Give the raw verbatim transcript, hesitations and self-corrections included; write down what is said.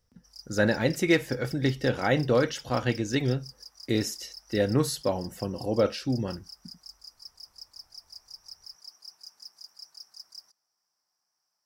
Seine einzige veröffentlichte rein deutschsprachige Single ist "Der Nussbaum" von Robert Schumann.